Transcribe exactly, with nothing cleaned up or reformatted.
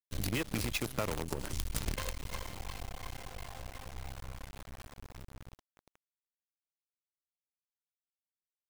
две тысячи второго года.